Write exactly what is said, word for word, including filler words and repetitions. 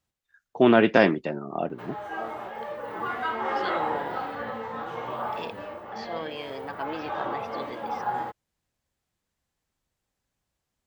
こうなりたいみたいなのがあるの？その、え、そういうなんか身近な人でですか？